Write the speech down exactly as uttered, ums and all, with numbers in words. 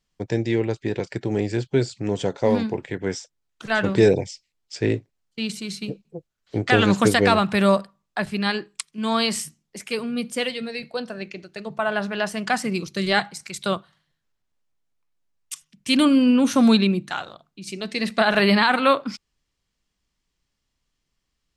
entendido, las piedras que tú me dices, pues no se acaban Ujú, porque pues son claro, piedras, ¿sí? sí, sí, sí. Claro, a lo Entonces, mejor pues se bueno, acaban, pero al final no es. Es que un mechero yo me doy cuenta de que lo tengo para las velas en casa y digo, esto ya, es que esto tiene un uso muy limitado. Y si no tienes para rellenarlo,